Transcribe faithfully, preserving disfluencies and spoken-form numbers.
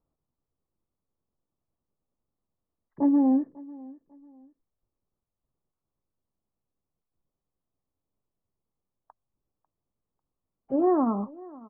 Mhm. Yeah.